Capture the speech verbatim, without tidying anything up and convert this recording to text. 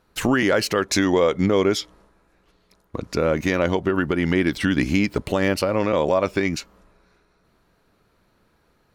three, I start to uh, notice. But uh, again, I hope everybody made it through the heat, the plants. I don't know, a lot of things.